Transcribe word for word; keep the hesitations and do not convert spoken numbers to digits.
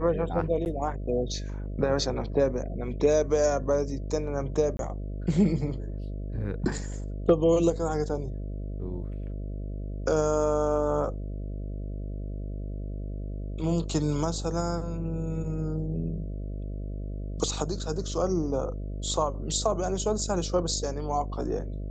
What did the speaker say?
يا باشا اصلا ده ليه العهد يا باشا، ده يا باشا انا متابع انا متابع بلدي التاني انا متابع. طب اقول لك انا حاجه تانية. قول. آه ممكن مثلا، بس هديك هديك سؤال صعب، مش صعب يعني، سؤال سهل شويه بس يعني معقد يعني.